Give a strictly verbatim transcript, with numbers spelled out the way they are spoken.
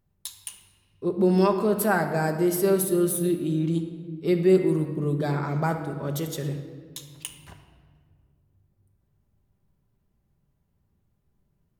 Okpomọkụ taa ga-adị Celsius iri ebe urukpuru ga-agbatu ọchịchịrị.